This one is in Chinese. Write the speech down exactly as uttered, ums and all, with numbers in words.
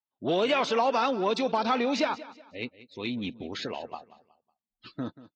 我要是老板，我就把他留下。哎，所以你不是老板了。哼。